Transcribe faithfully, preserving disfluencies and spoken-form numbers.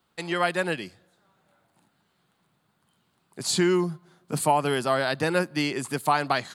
and your identity. It's who the Father is. Our identity is defined by